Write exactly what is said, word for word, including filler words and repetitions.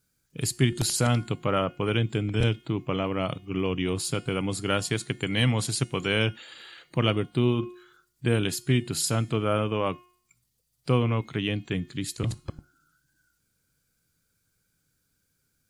Espíritu Santo, para poder entender tu palabra gloriosa, te damos gracias que tenemos ese poder por la virtud del Espíritu Santo dado a todo nuevo creyente en Cristo.